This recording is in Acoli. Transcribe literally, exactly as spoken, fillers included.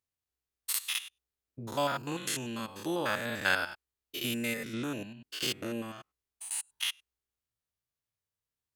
Got mucung mabor adada i nget lum ki bunga.